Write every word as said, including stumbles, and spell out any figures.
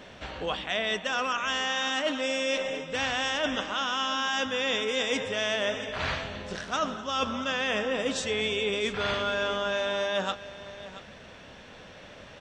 وحيدر علي دم حاميته تخضب مشيبه